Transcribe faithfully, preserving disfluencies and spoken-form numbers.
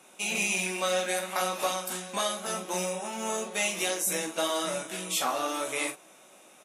मरहबा महबूब यज़दा Shah